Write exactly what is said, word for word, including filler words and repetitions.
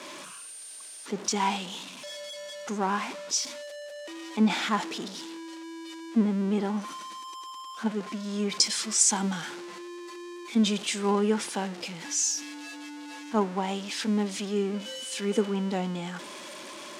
the day bright and happy in the middle of a beautiful summer, and you draw your focus away from the view through the window now